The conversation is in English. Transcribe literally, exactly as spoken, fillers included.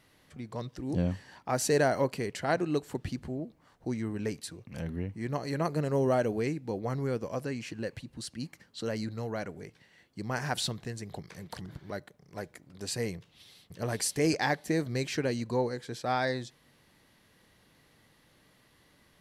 gone through, yeah. I'll say that, okay, try to look for people who you relate to. I agree. You're not, you're not going to know right away, but one way or the other, you should let people speak so that you know right away. You might have some things in, com- in com- like like the same. Like, stay active. Make sure that you go exercise.